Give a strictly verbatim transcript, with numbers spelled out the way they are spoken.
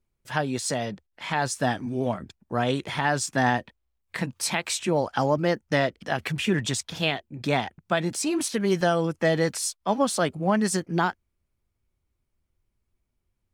how you said, has that warmth, right? Has that contextual element that a computer just can't get. But it seems to me, though, that it's almost like one is it not